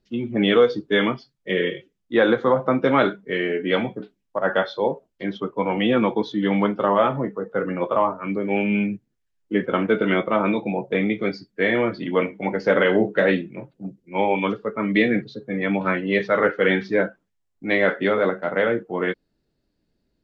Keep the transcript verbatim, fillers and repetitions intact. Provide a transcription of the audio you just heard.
ingeniero de sistemas, eh, y a él le fue bastante mal. Eh, digamos que fracasó en su economía, no consiguió un buen trabajo y pues terminó trabajando en un, literalmente terminó trabajando como técnico en sistemas y bueno, como que se rebusca ahí, ¿no? No, no le fue tan bien, entonces teníamos ahí esa referencia negativa de la carrera y por